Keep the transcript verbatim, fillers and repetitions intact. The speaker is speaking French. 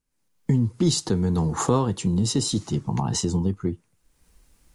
Une piste menant au fort est une nécessité pendant la saison des pluies.